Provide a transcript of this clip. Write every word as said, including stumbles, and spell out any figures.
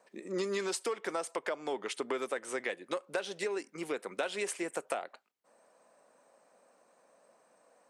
Не, не настолько нас пока много, чтобы это так загадить. Но даже дело не в этом. Даже если это так,